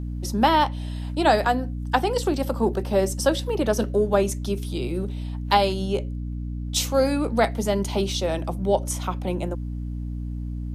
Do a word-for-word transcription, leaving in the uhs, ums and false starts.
met, you know, and I think it's really difficult because social media doesn't always give you a true representation of what's happening in the